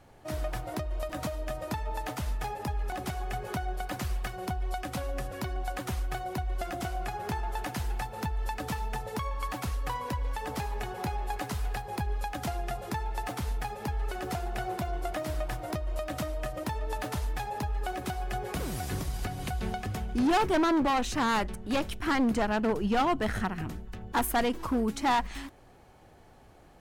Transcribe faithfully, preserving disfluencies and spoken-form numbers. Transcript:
یاد من باشد یک پنجره رؤیا بخرم، اثر کوچه